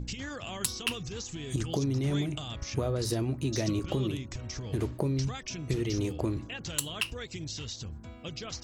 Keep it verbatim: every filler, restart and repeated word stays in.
ikumi n'imwe wabazamo igana ikumi rukumi bibiri n'ikumi